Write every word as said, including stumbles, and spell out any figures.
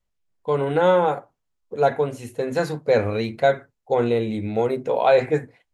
con una, la consistencia súper rica con el limón y todo. Ay, es que